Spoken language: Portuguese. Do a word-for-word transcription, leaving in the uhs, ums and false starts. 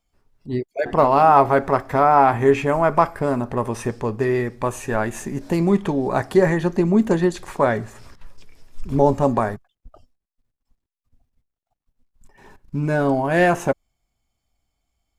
E vai para lá, vai para cá, a região é bacana para você poder passear. E, se- e tem muito, aqui a região tem muita gente que faz mountain bike. Não, essa